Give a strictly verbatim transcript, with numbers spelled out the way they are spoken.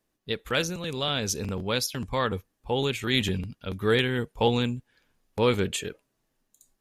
It presently lies in the western part of Polish region of Greater Poland Voivodeship.